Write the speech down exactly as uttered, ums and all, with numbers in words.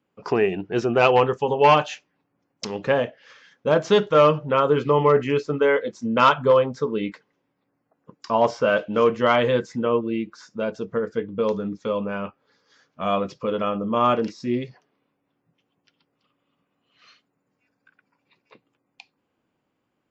clean. Isn't that wonderful to watch? Okay, that's it though. Now there's no more juice in there. It's not going to leak. All set. No dry hits, no leaks. That's a perfect build and fill now. Uh, let's put it on the mod and see.